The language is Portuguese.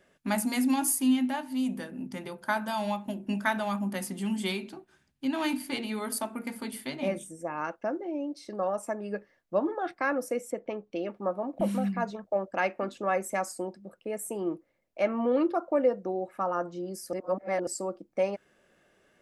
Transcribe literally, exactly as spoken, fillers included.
Mas mesmo assim é da vida, entendeu? Cada um, acon- com cada um acontece de um jeito e não é inferior só porque foi diferente. Exatamente. Nossa, amiga, vamos marcar, não sei se você tem tempo, mas vamos co- marcar de encontrar e continuar esse assunto, porque assim, é muito acolhedor falar disso. Eu, uma pessoa que tem